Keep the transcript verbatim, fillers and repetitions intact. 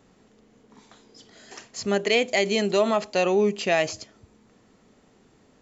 смотреть один дома вторую часть